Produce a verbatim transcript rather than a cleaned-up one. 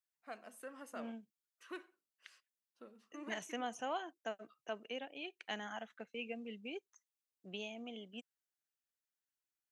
هنقسّمها سوا. إمم. ماشي. نقسّمها سوا؟ طب طب إيه رأيِك أنا أعرف كافيه جنب البيت بيعمل البيتزا